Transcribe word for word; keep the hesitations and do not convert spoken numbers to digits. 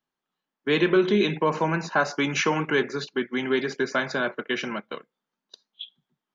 Variability in performance has been shown to exist between various designs and application methods.